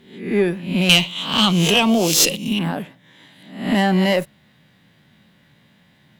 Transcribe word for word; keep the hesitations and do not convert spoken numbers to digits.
med andra målsättningar. Men